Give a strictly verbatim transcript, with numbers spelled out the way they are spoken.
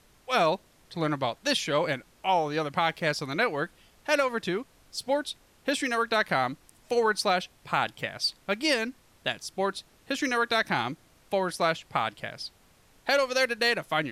Well, to learn about this show and all the other podcasts on the network, head over to sportshistorynetwork.com forward slash podcasts. Again, that's sportshistorynetwork.com forward slash podcasts. Head over there today to find your